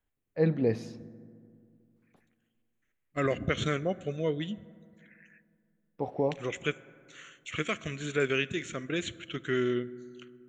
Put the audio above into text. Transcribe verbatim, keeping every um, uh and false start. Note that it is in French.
Elle blesse. Alors, personnellement, pour moi, oui. Pourquoi? Genre, je, pré- je préfère qu'on me dise la vérité et que ça me blesse plutôt que